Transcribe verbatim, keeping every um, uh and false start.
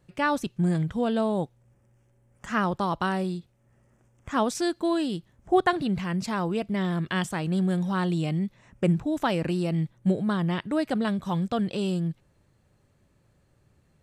เก้าสิบเมืองทั่วโลกข่าวต่อไปเถาซื่อกุ้ยผู้ตั้งถิ่นฐานชาวเวียดนามอาศัยในเมืองฮวาเหลียนเป็นผู้ใฝ่เรียนมุมานะด้วยกำลังของตนเอง